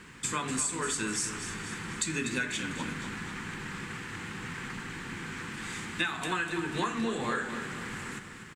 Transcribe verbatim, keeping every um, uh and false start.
from the sources to the detection point. Now, I want to do one more